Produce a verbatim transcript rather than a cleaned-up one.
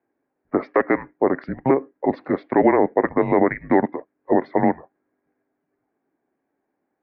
Destaquen, per exemple, els que es troben al Parc del Laberint d'Horta, a Barcelona.